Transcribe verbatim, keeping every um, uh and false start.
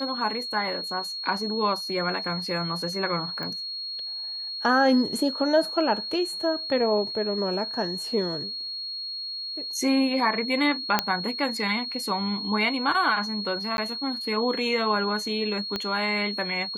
con Harry Styles, As- Acid Was se llama la canción, no sé si la conozcas. Ay, sí conozco al artista, pero, pero no la canción. Sí, Harry tiene bastantes canciones que son muy animadas, entonces a veces cuando estoy aburrida o algo así, lo escucho a él, también